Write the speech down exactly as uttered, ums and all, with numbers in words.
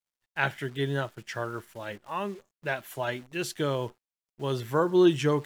after getting off a charter flight. On that flight, Disco was verbally joking